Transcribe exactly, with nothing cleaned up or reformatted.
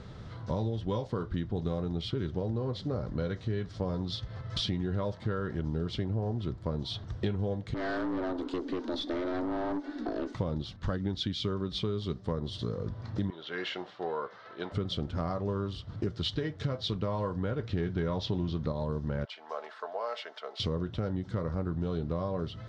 all those welfare people down in the cities. Well, no, it's not. Medicaid funds senior health care in nursing homes. It funds in-home care, you know, to keep people staying at home. It funds pregnancy services. It funds uh, immunization for infants and toddlers. If the state cuts a dollar of Medicaid, they also lose a dollar of matching money from Washington. So every time you cut one hundred million dollars